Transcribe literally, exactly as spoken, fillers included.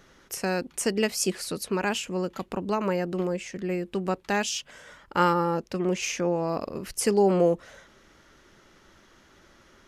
Це, це для всіх соцмереж велика проблема. Я думаю, що для Ютуба теж, а, тому що в цілому